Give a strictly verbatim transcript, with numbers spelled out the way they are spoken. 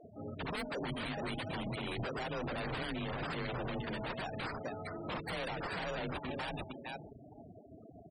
not that we can't reach P P, but rather that our journey is a series of infinite steps. Paradox highlights the absolute